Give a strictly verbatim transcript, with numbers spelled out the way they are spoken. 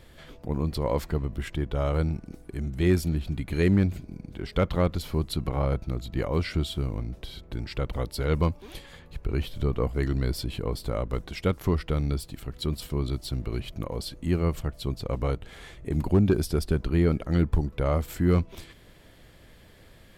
Und unsere Aufgabe besteht darin, im Wesentlichen die Gremien des Stadtrates vorzubereiten, also die Ausschüsse und den Stadtrat selber. Ich berichte dort auch regelmäßig aus der Arbeit des Stadtvorstandes. Die Fraktionsvorsitzenden berichten aus ihrer Fraktionsarbeit. Im Grunde ist das der Dreh- und Angelpunkt dafür,